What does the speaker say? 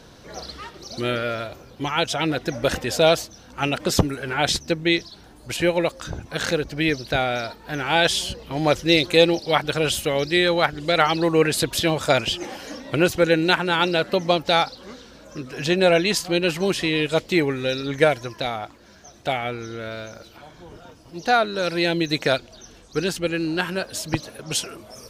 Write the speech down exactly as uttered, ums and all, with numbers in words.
ما ما عادش عندنا طب اختصاص، عندنا قسم الانعاش الطبي باش يغلق اخر طبيب نتاع انعاش، هما اثنين كانوا، واحد خرج السعوديه وواحد البارح عملوا له ريسبسيون خارج. بالنسبه لنا احنا عندنا طب نتاع جينيراليست ما ينجموش يغطيوا الكارد نتاع نتاع نتاع الريان ميديكال. بالنسبه لنا احنا باش